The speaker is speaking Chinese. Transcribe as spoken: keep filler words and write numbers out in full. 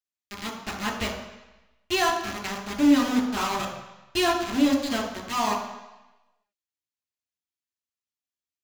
把它赶快背。第二堂雅思就没有那么糟了，第二堂面试的时候